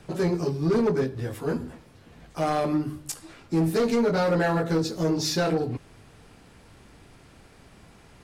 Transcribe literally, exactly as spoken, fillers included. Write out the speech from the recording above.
Something a little bit different. Um, in thinking about America's unsettled